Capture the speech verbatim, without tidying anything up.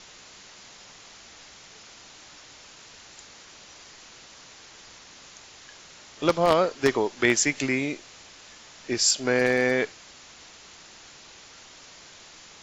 मतलब हाँ देखो बेसिकली इसमें